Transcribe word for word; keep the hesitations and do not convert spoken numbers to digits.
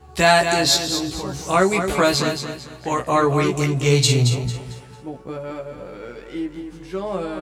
That is so important. Are we present or are we engaging? Bon, euh, et beaucoup de gens... Euh